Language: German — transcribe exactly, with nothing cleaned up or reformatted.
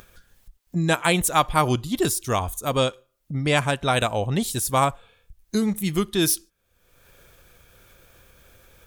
eine eins A-Parodie des Drafts, aber mehr halt leider auch nicht. Es war, irgendwie wirkte es